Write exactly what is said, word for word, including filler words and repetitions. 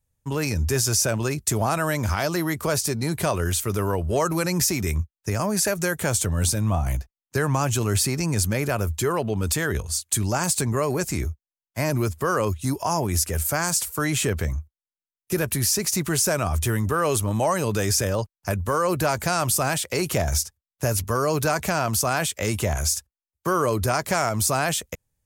and disassembly to honoring highly requested new colors for their award-winning seating, they always have their customers in mind. Their modular seating is made out of durable materials to last and grow with you. And with Burrow, you always get fast, free shipping. Get up to sixty percent off during Burrow's Memorial Day sale at burrow.com slash ACAST. That's burrow.com slash ACAST. burrow.com slash